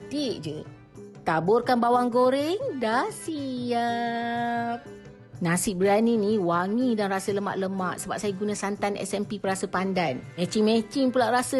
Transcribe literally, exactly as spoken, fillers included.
Tik je. Taburkan bawang goreng, dah siap. Nasi biryani ni wangi dan rasa lemak-lemak sebab saya guna santan S M P Perasa Pandan. Matching-matching pula rasa